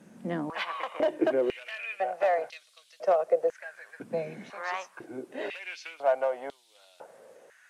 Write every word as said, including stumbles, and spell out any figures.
No. It's never been very difficult to talk and discuss it with me. Right. I know you